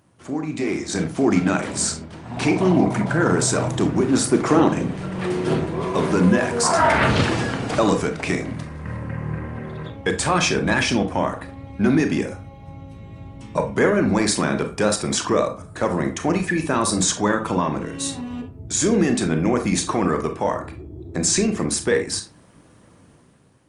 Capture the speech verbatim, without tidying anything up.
forty days and forty nights, Caitlin will prepare herself to witness the crowning of the next Elephant King. Etosha National Park, Namibia. A barren wasteland of dust and scrub covering twenty-three thousand square kilometers. Zoom into the northeast corner of the park, and seen from space,